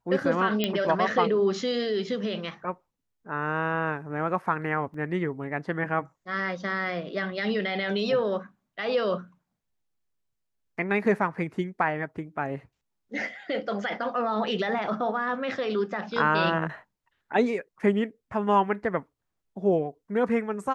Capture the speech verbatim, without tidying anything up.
อุ้ก็คือฟัยแสดงว่างคุณปอก็ไม่เคยดูชื่อชื่อเพลงไงก็อ่าแสดงว่าก็ฟังแนวแบบแนวนี้อยู่เหมือนกันใช่ไหมครับใช่ใช่ยังยังอยู่ในแนวนี้อยู่ได้อยู่ งั้นนั้นเคยฟังเพลงทิ้งไปไหมครับทิ้งไป สงสัยต้องลองอีกแล้วแหละเพราะว่าไม่เคยรู้จักชื่อ่อเพลงาไอ้เพลงนี้ทำนองมันจะแบบโอ้โหเนื้อเพลงมันเศ